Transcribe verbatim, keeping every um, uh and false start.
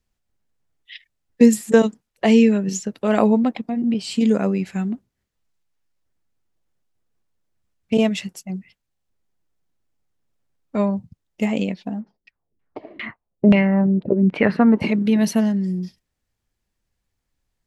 بالظبط. ايوه بالظبط، او هما كمان بيشيلوا قوي، فاهمه. هي مش هتسامح. اه، دي حقيقة فعلا. آم، طب انتي اصلا بتحبي مثلا